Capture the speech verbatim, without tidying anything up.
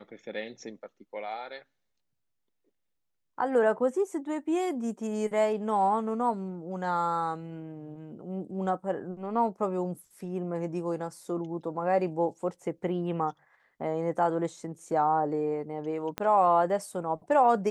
preferenza in particolare? Allora, così su due piedi ti direi no, non ho un- una, mm, un- una par- non ho proprio un film che dico in assoluto, magari boh, forse prima, eh, in età adolescenziale ne avevo, però adesso no, però ho dei